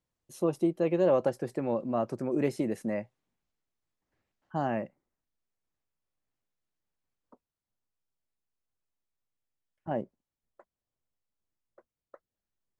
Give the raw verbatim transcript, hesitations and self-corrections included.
そうしていただけたら私としても、まあ、とても嬉しいですね。はい。はい。